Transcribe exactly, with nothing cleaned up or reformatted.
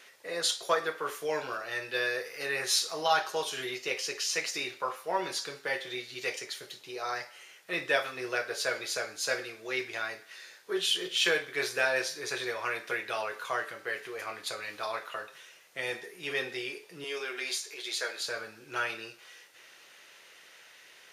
is quite a performer, and uh, it is a lot closer to the G T X six sixty in performance compared to the G T X six fifty Ti, and it definitely left the seventy-seven seventy way behind, which it should, because that is essentially a one hundred thirty dollar card compared to a one hundred seventy-nine dollar card. And even the newly released H D seventy-seven ninety